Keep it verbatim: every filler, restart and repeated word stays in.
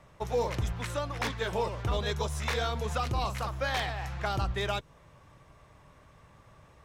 Expulsando o terror, não negociamos a nossa fé. Caráter